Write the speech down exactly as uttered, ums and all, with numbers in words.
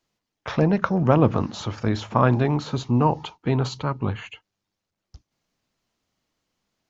Clinical relevance of these findings has not been established.